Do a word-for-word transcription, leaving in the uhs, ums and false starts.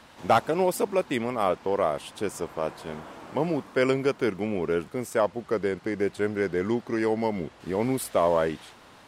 Dacă nu o să plătim în alt oraș, ce să facem? Mă mut pe lângă Târgu Mureș. Când se apucă de întâi decembrie de lucru, eu mă mut. Eu nu stau aici.